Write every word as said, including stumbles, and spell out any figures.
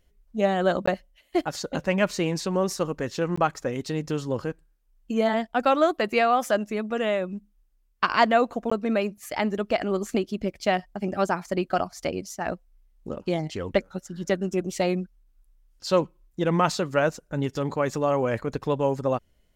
Yeah, a little bit. I've, I think I've seen someone took a picture of him backstage and he does look it. Yeah, I got a little video I'll send to you, but um, I, I know a couple of my mates ended up getting a little sneaky picture. I think that was after he got off stage, so well, yeah, joke. You didn't do the same. So you're a massive Red and you've done quite a lot of work with the club over the last